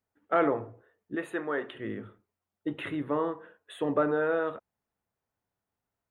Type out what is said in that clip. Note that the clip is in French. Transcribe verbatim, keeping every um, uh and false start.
Allons, laissez-moi écrire, écrivant son bonheur